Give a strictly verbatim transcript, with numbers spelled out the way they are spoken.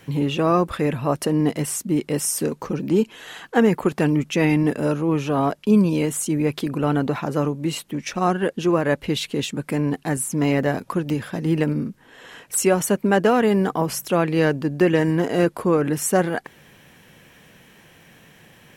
هجاب خیر هاتن اس بی اس کردی امی کرتن نوچین روژا اینی سیویکی گلان دو هزار و بیست و چار جوار پیشکش بکن از میده کردی خلیلم سیاست مدارن استرالیا دلن کل سر